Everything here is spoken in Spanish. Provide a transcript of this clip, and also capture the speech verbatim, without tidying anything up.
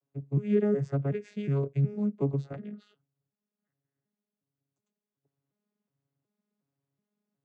hubiera desaparecido en muy pocos años.